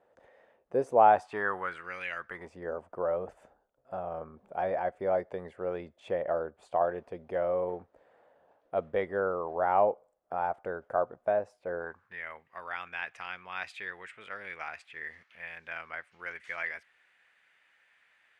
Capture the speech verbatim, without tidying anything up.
this last year was really our biggest year of growth. Um, I, I feel like things really cha- or started to go a bigger route after Carpet Fest, or you know, around that time last year, which was early last year, and um, I really feel like that's